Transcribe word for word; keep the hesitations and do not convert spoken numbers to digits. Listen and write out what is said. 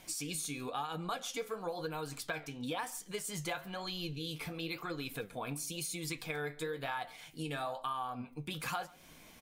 Sisu, uh, a much different role than I was expecting. Yes, this is definitely the comedic relief at points. Sisu's a character that, you know, um, because